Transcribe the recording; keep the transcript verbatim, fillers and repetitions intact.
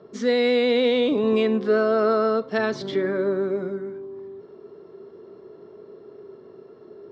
Grazing in the pasture.